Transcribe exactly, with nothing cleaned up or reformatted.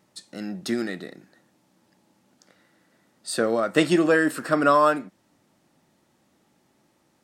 in Dunedin. So uh, thank you to Larry for coming on.